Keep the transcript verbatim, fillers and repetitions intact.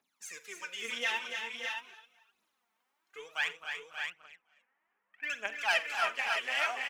สือพิมพ์วันนี้หรือยังรู้ไหมรู้ไหมเรื่องนั้นกลายเป็นข่าวใหญ่แล้ว